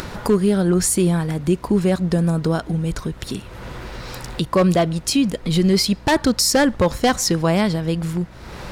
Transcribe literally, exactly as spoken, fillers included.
Courir l'océan à la découverte d'un endroit où mettre pied. Et comme d'habitude, je ne suis pas toute seule pour faire ce voyage avec vous.